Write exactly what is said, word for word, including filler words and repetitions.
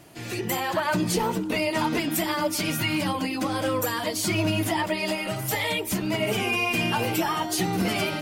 Now I'm jumping up and down, she's the only one around, and she means every little thing to me. I've got your pick,